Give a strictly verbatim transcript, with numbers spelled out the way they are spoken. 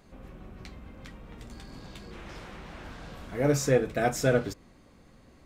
I gotta say that that setup is